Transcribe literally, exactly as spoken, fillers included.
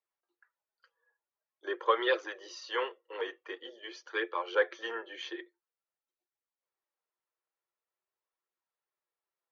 Les premières éditions ont été illustrées par Jacqueline Duché.